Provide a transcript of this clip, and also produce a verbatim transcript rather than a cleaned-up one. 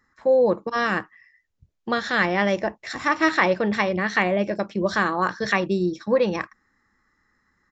พูดว่ามาขายอะไรก็ถ้าถ้าขายคนไทยนะขายอะไรเกี่ยวกับผิวขาวอ่ะคือขายดีเขาพูดอย่างเงี้ย